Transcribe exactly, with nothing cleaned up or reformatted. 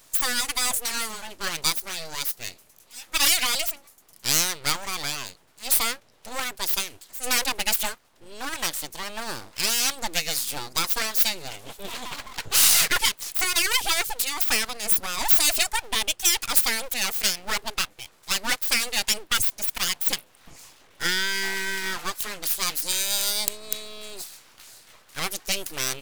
Stand das na lingua das my university. But are you really saying? Eh, wrong line. Yes, sir. two hundred percent. This is not the biggest joke. No, Nakshatra, no. I am the biggest joke. That's why I'm saying it. Okay, so now we're here for June starting as well. So if you could dedicate a song to your friend, what would that be? Like, what song do you think best describes him? Uh, what song describes him? I have to think, man.